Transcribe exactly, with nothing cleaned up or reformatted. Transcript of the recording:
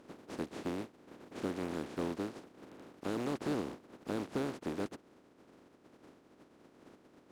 said she, shrugging her shoulders. I am not ill. I am thirsty, that's